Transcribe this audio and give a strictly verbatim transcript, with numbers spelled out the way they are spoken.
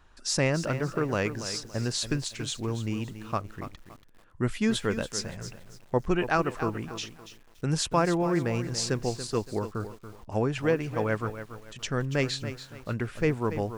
Sand under her legs, and the spinstress will need concrete. Refuse her that sand, or put it out of her reach. Then the spider will remain a simple silk worker, always ready, however, to turn mason under favorable